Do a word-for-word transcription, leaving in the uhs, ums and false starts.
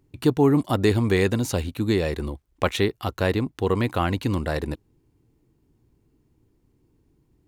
മിക്കപ്പോഴും അദ്ദേഹം വേദന സഹിക്കുകയായിരുന്നു, പക്ഷേ അക്കാര്യം പുറമേ കാണിക്കുന്നുണ്ടായിരുന്നില്ല.